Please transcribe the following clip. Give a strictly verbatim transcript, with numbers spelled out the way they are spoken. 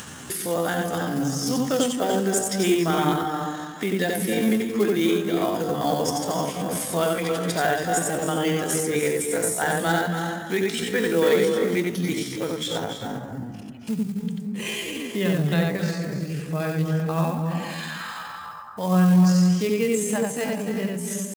Vor einfach ein super spannendes Thema. Bin da viel mit Kollegen auch im Austausch und freue mich total, dass Marie, dass wir jetzt das einmal wirklich beleuchten mit Licht und Schatten. Ja, danke schön. Ich freue mich auch. Und hier geht es tatsächlich jetzt